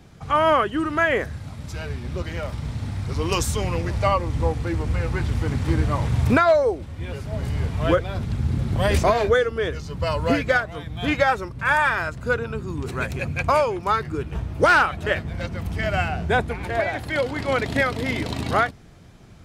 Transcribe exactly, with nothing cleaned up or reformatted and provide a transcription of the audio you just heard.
Oh, you the man. I'm telling you, look at here. It's a little sooner than we thought it was going to be, but me and Richard finna get it on. No! Yes, yes right what? Now. Right oh, now. Wait a minute. It's about right he got now. Some, right He got some eyes cut in the hood right here. Oh, my goodness. Wow, cat. That's them cat eyes. That's them cat eyes. Phil, we're going to Camp Hill, right?